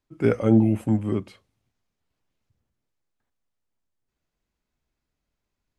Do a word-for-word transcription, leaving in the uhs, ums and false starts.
der angerufen wird.